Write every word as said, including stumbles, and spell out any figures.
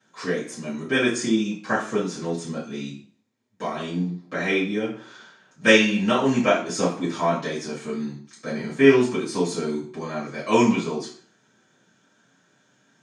creates memorability, preference, and ultimately buying behaviour. They not only back this up with hard data from Bennett and Fields, but it's also born out of their own results.